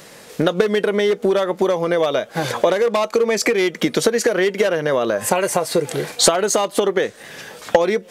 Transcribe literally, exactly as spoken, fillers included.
नब्बे मीटर में ये पूरा का पूरा होने वाला है। हाँ। और अगर बात करूं मैं इसके रेट की, तो सर इसका रेट क्या रहने वाला है? साढ़े सात सौ रुपये। साढ़े सात सौ रुपये। और ये